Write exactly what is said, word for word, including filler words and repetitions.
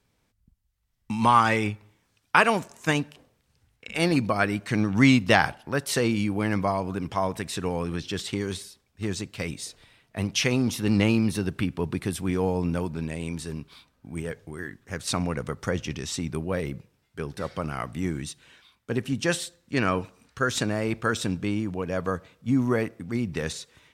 my, I don't think anybody can read that. Let's say you weren't involved in politics at all. It was just here's here's a case, and change the names of the people because we all know the names and we have, we have somewhat of a prejudice either way built up on our views. But if you just, you know, person A, person B, whatever, you re- read this,